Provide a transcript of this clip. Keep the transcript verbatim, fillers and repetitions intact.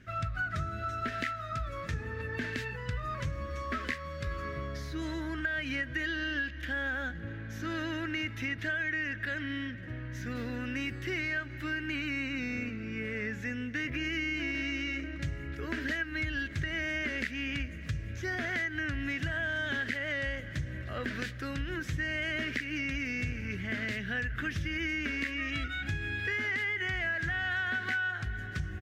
सूना ये दिल था, सूनी थी धड़कन, सूनी थी अपनी ये जिंदगी। तुम्हें मिलते ही चैन मिला है, अब तुमसे ही है हर खुशी।